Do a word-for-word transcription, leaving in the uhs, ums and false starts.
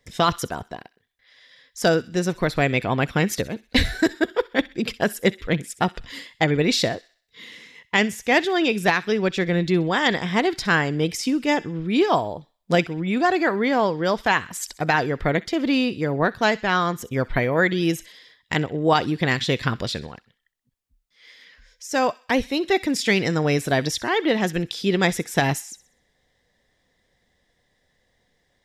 thoughts about that. So this is, of course, why I make all my clients do it, because it brings up everybody's shit. And scheduling exactly what you're going to do when ahead of time makes you get real. Like, you got to get real, real fast about your productivity, your work-life balance, your priorities, and what you can actually accomplish and when. So I think that constraint in the ways that I've described it has been key to my success